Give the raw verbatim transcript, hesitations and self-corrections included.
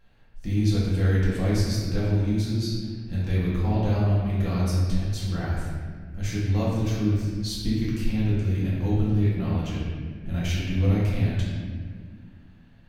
These are the very devices the devil uses, and they would call down on me God's intense wrath. I should love the truth, speak it candidly, and openly acknowledge it, and I should do what I can to